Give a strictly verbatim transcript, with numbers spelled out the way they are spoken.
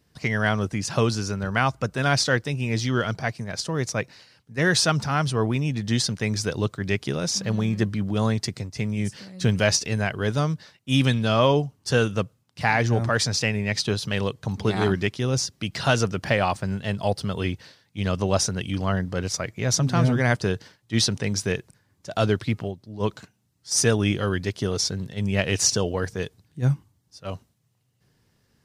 walking around with these hoses in their mouth. But then I started thinking, as you were unpacking that story, it's like, there are some times where we need to do some things that look ridiculous, mm-hmm. and we need to be willing to continue to invest in that rhythm, even though to the casual yeah. person standing next to us may look completely yeah. ridiculous because of the payoff and, and ultimately, you know, the lesson that you learned. But it's like, yeah, sometimes yeah. we're going to have to do some things that to other people look silly or ridiculous, and, and yet it's still worth it. Yeah. So.